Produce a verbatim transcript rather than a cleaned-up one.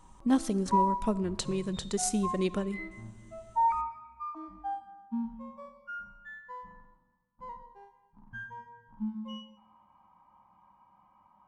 Nothing is more repugnant to me than to deceive anybody.